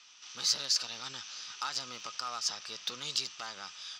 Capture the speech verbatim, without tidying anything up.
मिसरस करेगा ना, आज हमें पक्का वादा किया, तू नहीं जीत पाएगा।